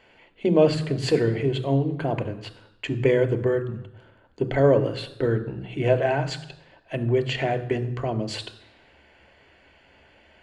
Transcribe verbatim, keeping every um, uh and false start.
He must consider his own competence to bear the burden, the perilous burden he had asked and which had been promised.